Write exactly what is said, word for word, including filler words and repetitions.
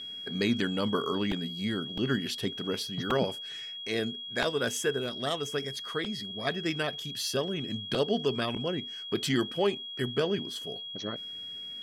made their number early in the year, literally just take the rest of the year off. And now that I said it out loud, it's like, it's crazy. Why did they not keep selling and double the amount of money? But to your point, their belly was full. That's right.